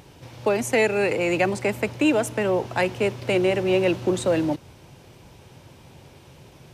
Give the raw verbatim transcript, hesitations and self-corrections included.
Pueden ser, eh, digamos que efectivas, pero hay que tener bien el pulso del momento.